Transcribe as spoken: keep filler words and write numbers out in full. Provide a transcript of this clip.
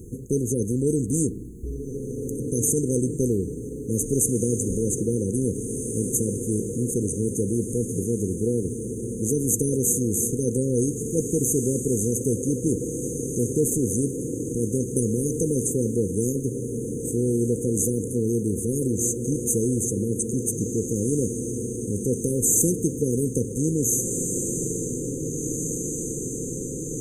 pelo Jardim Morumbi, passando ali pelo, nas proximidades do Bosque da Alarinha, a gente sabe que, infelizmente, ali o ponto de venda de droga, eles avistaram esse cidadão aí que pode perceber a presença da equipe, tentou fugir para dentro da mata, mas foi abordado, foi localizado com ele vários kits aí, chamados kits de cocaína, no total cento e quarenta pinos,